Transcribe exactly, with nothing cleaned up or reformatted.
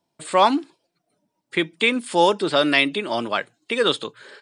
From fifteen four two thousand nineteen onward. ठीक है दोस्तों,